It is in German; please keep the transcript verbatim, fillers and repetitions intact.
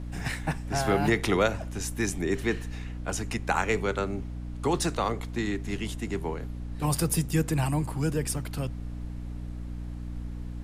Das war mir klar, dass das nicht wird. Also Gitarre war dann Gott sei Dank die, die richtige Wahl. Du hast ja zitiert den Hanon Kur, der gesagt hat,